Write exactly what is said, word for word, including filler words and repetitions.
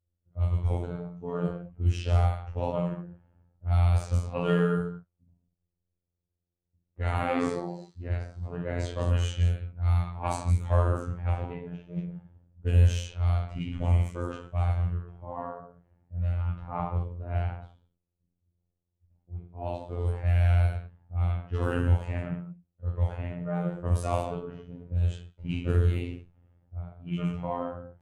uh, Boca, Florida, who shot twelve hundred. Uh, some other guys, yes, some other guys from Michigan. Uh, Austin Carter from Applegate, Michigan, finished uh, T twenty-first, five hundred par. And then on top of that, we also had uh, Jordan Bohannon, or Bohannon rather, from Southwood, Michigan, finished T thirty-eight, uh, even par.